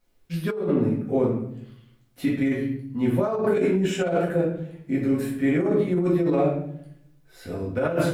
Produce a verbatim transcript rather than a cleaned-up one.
Рожденный он. Теперь ни Валка и ни Шатка идут вперед его дела. Солдатский